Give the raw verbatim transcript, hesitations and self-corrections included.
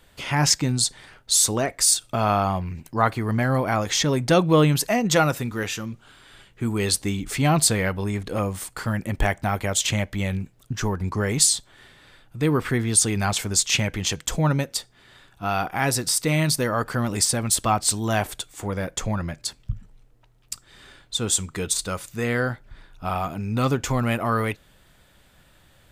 Haskins selects um, Rocky Romero, Alex Shelley, Doug Williams, and Jonathan Grisham, who is the fiance, I believe, of current Impact Knockouts champion Jordan Grace. They were previously announced for this championship tournament. Uh, as it stands, there are currently seven spots left for that tournament. So some good stuff there. Uh, another tournament, R O H